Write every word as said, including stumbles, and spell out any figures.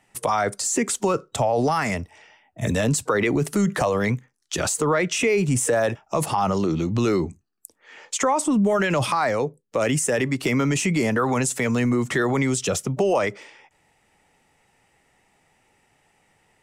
five to six foot tall lion, and then sprayed it with food coloring, just the right shade, he said, of Honolulu blue. Strauss was born in Ohio, but he said he became a Michigander when his family moved here when he was just a boy.